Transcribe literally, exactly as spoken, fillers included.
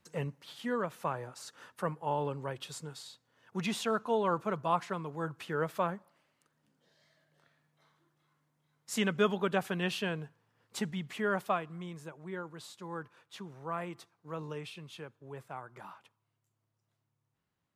and purify us from all unrighteousness. Would you circle or put a box around the word purify? See, in a biblical definition, to be purified means that we are restored to right relationship with our God.